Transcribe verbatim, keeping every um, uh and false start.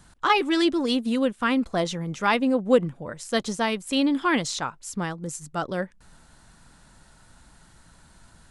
I really believe you would find pleasure in driving a wooden horse such as I have seen in harness shops, smiled Missus Butler.